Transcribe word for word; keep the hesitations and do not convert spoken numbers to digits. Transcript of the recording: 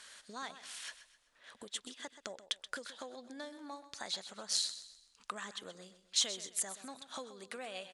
life, which we had thought could hold no more pleasure for us, gradually shows itself not wholly grey,